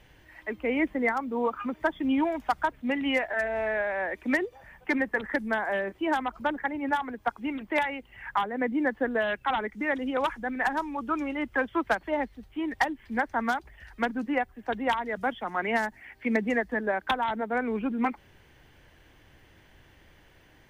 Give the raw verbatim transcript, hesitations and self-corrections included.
الكياس اللي عنده خمسطاش يوم فقط ملي آه كمل كملت الخدمه آه فيها. ما قبل خليني نعمل التقديم نتاعي على مدينه القلعه الكبيره اللي هي واحده من اهم مدن ولايه سوسه، فيها ستين ألف نسمه، مردوديه اقتصاديه عاليه برشا معناها في مدينه القلعه نظرا لوجود المنطقه